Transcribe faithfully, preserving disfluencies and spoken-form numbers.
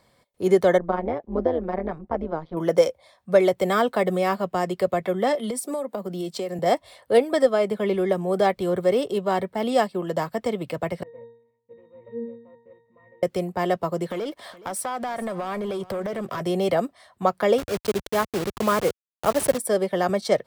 இது தொடர்பான முதல் மரணம் பதிவாகியுள்ளது. வெள்ளத்தினால் கடுமையாக பாதிக்கப்பட்டுள்ள லிஸ்மோர் பகுதியைச் சேர்ந்த எண்பது வயதுகளில் உள்ள மூதாட்டி ஒருவரே இவ்வாறு பலியாகியுள்ளதாக தெரிவிக்கப்படுகிறது. மாநிலத்தின் பல பகுதிகளில் அசாதாரண வானிலை தொடரும் அதே நேரம் மக்களை எச்சரிக்கையாக இருக்குமாறு அவசர சேவைகள் அமைச்சர்